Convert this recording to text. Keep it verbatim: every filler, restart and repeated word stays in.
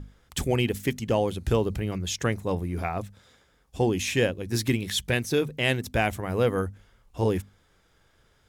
twenty to fifty dollars a pill depending on the strength level you have. Holy shit, like this is getting expensive and it's bad for my liver. Holy